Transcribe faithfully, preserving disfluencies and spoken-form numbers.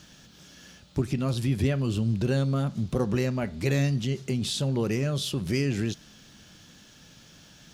Porque nós vivemos um drama, um problema grande em São Lourenço, vejo isso.